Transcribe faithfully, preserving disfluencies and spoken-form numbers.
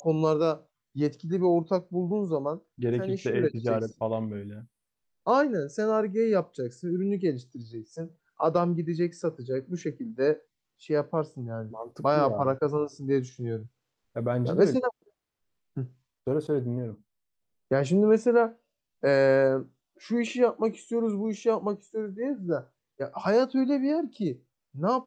konularda yetkili bir ortak bulduğun zaman gerekirse e-ticaret falan böyle. Aynen. Sen Ar-Ge'yi yapacaksın. Ürünü geliştireceksin. Adam gidecek satacak. Bu şekilde şey yaparsın yani. Mantıklı bayağı ya. Para kazanırsın diye düşünüyorum. Ya bence ya de mesela söyle söyle dinliyorum. Ya şimdi mesela e, şu işi yapmak istiyoruz, bu işi yapmak istiyoruz diyoruz da ya hayat öyle bir yer ki ne yap